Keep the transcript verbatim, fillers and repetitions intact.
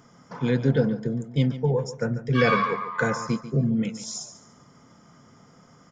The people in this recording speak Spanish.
le durante un tiempo bastante largo, casi un mes.